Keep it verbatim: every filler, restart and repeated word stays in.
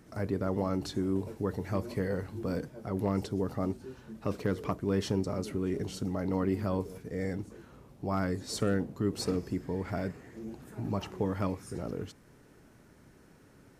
idea that I wanted to work in healthcare, but I wanted to work on healthcare as populations. I was really interested in minority health and why certain groups of people had much poorer health than others.